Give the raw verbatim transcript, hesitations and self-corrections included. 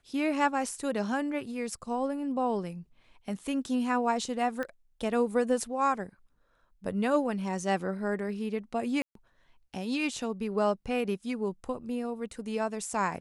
Here have I stood a hundred years calling and bawling, and thinking how I should ever get over this water. But no one has ever heard or heeded but you, and you shall be well paid if you will put me over to the other side.